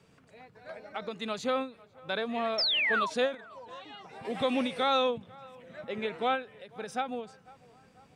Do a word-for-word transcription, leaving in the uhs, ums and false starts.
A continuación daremos a conocer un comunicado en el cual expresamos